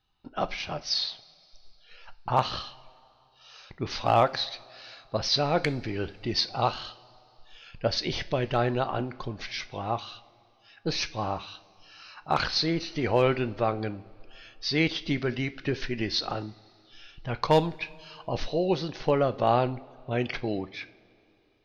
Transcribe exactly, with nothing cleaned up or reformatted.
Absatz. Ach, du fragst, was sagen will dies Ach, das ich bei deiner Ankunft sprach? Es sprach: Ach, seht die holden Wangen, seht die beliebte Phyllis an, da kommt auf rosenvoller Bahn mein Tod.